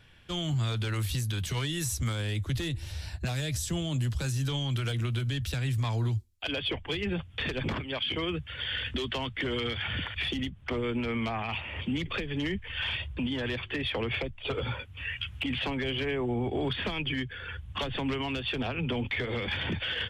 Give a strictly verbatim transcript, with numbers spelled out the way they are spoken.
de l'Office de tourisme. Écoutez, la réaction du président de l'Agglo de B, Pierre-Yves Marolleau. La surprise, c'est la première chose, d'autant que Philippe ne m'a ni prévenu, ni alerté sur le fait qu'il s'engageait au, au sein du Rassemblement national. Donc, euh,